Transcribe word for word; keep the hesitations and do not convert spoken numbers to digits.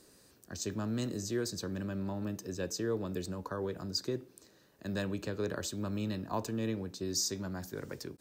Our sigma min is zero since our minimum moment is at zero when there's no car weight on the skid. And then we calculate our sigma mean and alternating, which is sigma max divided by two.